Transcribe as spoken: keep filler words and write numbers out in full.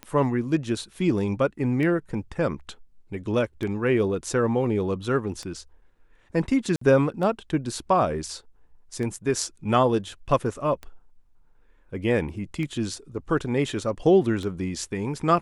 from religious feeling, but in mere contempt, neglect, and rail at ceremonial observances, and teaches them not to despise, since this knowledge puffeth up. Again, he teaches the pertinacious upholders of these things not